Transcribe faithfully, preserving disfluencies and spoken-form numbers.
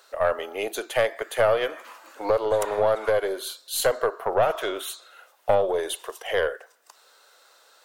The Army needs a tank battalion, let alone one that is semper paratus, always prepared.